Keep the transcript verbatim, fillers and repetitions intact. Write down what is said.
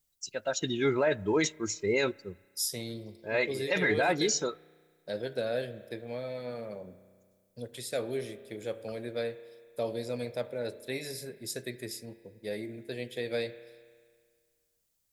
Diz que a taxa de juros lá é dois por cento. Sim, É, é inclusive hoje verdade teve, isso? é verdade, teve uma notícia hoje que o Japão ele vai talvez aumentar para três vírgula setenta e cinco. E aí muita gente aí vai